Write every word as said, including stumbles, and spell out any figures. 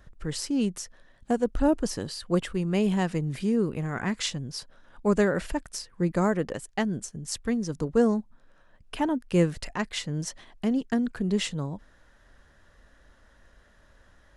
proceeds that the purposes which we may have in view in our actions, or their effects regarded as ends and springs of the will, cannot give to actions any unconditional